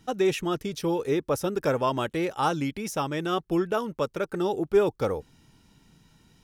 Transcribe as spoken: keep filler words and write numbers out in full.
કયા દેશમાંથી છો એ પસંદ કરવા માટે આ લીટી સામેના પુલડાઉન પત્રકનો ઉપયોગ કરો.